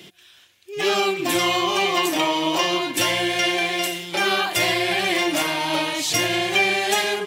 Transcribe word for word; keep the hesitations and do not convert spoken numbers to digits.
영영원대 나의 나심